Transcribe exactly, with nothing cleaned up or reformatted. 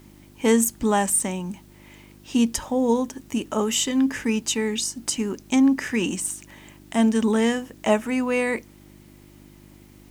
His blessing. He told the ocean creatures to increase and live everywhere